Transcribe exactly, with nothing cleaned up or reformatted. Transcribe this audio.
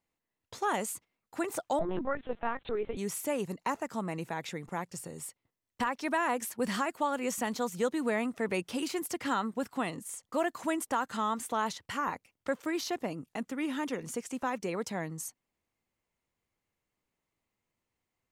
Plus, Quince only works with factories that use safe and ethical manufacturing practices. Pack your bags with high-quality essentials you'll be wearing for vacations to come with Quince. Go to quince.com slash pack for free shipping and three sixty-five day returns.